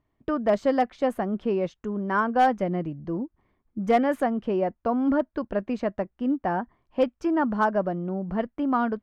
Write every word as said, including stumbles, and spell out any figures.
ಎಂಟು ದಶಲಕ್ಷ ಸಂಖ್ಯೆಯಷ್ಟು ನಾಗಾ ಜನರಿದ್ದು, ಜನಸಂಖ್ಯೆಯ ತೊಂಬತ್ತು ಪ್ರತಿಶತಕ್ಕಿಂತ ಹೆಚ್ಚಿನ ಭಾಗವನ್ನು ಭರ್ತಿ ಮಾಡುತ್ತಾರೆ.